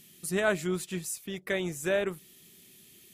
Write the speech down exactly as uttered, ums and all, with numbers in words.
Os reajustes ficam em zero